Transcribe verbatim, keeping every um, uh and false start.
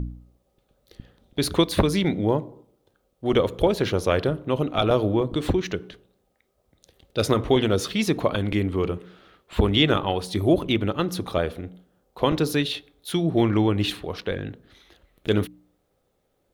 Bis kurz vor sieben Uhr wurde auf preußischer Seite noch in aller Ruhe gefrühstückt. Dass Napoleon das Risiko eingehen würde, von Jena aus die Hochebene anzugreifen, konnte sich zu Hohenlohe nicht vorstellen. Denn im